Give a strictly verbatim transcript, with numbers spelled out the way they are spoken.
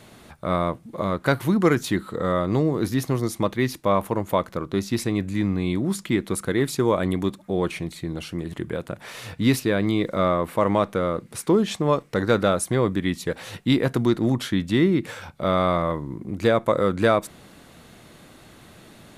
Как выбрать их? Ну, здесь нужно смотреть по форм-фактору. То есть, если они длинные и узкие, то, скорее всего, они будут очень сильно шуметь, ребята. Если они формата стоечного, тогда да, смело берите. И это будет лучшей идеей для... для